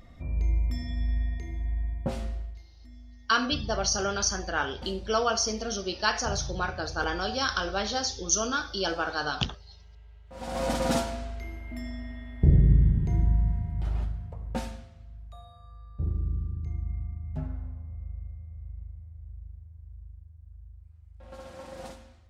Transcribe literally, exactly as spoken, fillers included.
Àmbit de Barcelona Central: inclou els centres ubicats a les comarques de l'Anoia, el Bages, Osona i el Berguedà.